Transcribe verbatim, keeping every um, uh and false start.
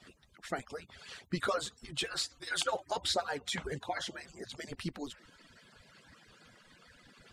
frankly, because you just there's no upside to incarcerating as many people as